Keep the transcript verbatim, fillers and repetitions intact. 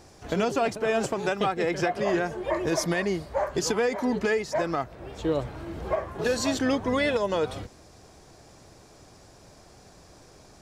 Another experience from Denmark, exactly, yeah. There's many. It's a very cool place, Denmark. Sure. Does this look real or not?